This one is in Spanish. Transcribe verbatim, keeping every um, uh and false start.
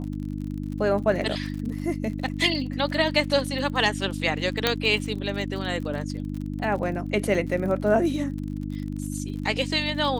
Podemos ponerlo. No creo que esto sirva para surfear. Yo creo que es simplemente una decoración. Ah, bueno, excelente, mejor todavía. Sí, aquí estoy viendo